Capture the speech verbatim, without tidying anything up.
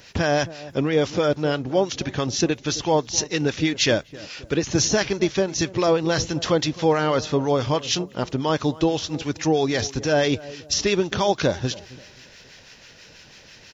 pair, and Rio Ferdinand wants to be considered for squads in the future. But it's the second defensive blow in less than twenty-four hours for Roy Hodgson after Michael Dawson's withdrawal yesterday. Stephen Colker has...